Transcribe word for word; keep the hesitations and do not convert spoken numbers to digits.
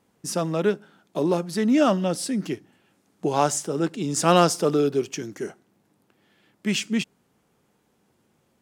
İnsanları Allah bize niye anlatsın ki? Bu hastalık insan hastalığıdır çünkü. Pişmiş